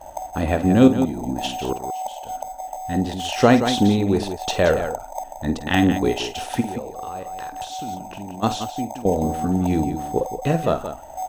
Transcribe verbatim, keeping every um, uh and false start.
I have known you, Mister Rochester, and it strikes me with terror and anguish to feel I absolutely must be torn from you forever